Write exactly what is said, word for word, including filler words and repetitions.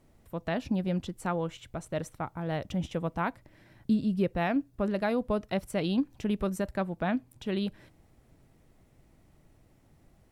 też, nie wiem czy całość pasterstwa, ale częściowo tak, i I G P podlegają pod F C I, czyli pod Z K W P, czyli